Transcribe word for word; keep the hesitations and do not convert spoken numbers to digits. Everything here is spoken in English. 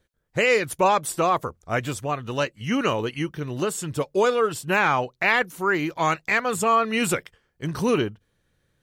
Hey, it's Bob Stauffer. I just wanted to let you know that you can listen to Oilers Now ad-free on Amazon Music. Included